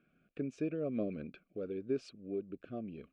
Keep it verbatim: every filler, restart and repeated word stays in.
Consider a moment whether this would become you.